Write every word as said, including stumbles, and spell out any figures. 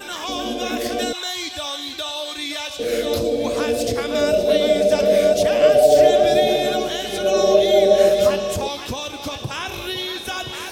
وقت میدان داریش کوه از کمر ریزد که از جبریل و اسرائیل حتی کارک و پر ریزد